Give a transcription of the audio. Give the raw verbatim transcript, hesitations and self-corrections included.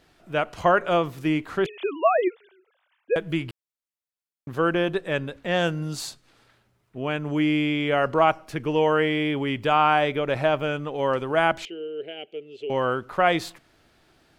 that part of the Christian life that begins converted and ends when we are brought to glory, we die, go to heaven, or the rapture happens, or Christ